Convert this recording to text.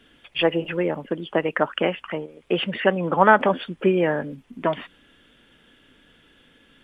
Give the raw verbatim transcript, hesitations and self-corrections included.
J'avais joué en soliste avec orchestre et, et je me souviens d'une grande intensité euh, dans